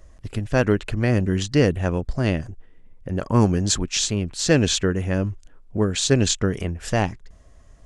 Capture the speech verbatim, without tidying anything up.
The Confederate commanders did have a plan, and the omens which seemed sinister to him were sinister in fact.